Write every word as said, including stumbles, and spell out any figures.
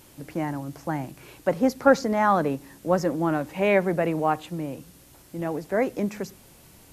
the piano and playing. But his personality wasn't one of, hey, everybody watch me. You know, it was very interest,